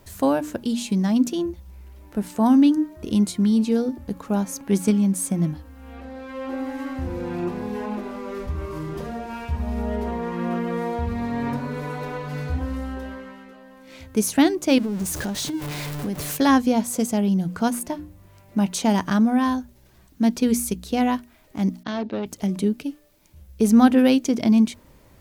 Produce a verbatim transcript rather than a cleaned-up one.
four for issue nineteen, performing the intermedial across Brazilian cinema. This roundtable discussion with Flavia Cesarino Costa, Marcella Amaral, Mateus Sequeira and Albert Alduque is moderated and introduced